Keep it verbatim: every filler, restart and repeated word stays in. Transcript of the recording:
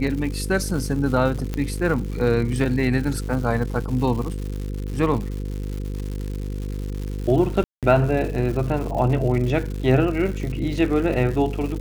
gelmek istersen seni de davet etmek isterim. Ee, güzel de eğleniriz kanka. Aynı takımda oluruz. Güzel olur. Olur tabii. Ben de e, zaten hani oynayacak yer arıyorum çünkü iyice böyle evde oturduk